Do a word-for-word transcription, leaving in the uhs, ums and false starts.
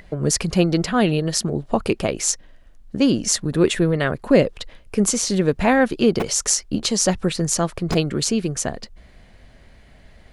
was contained entirely in a small pocket case. These, with which we were now equipped, consisted of a pair of ear discs, each a separate and self-contained receiving set.